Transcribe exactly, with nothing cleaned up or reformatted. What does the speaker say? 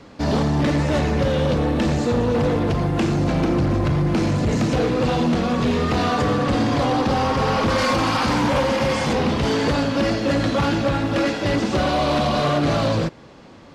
Quando estés solo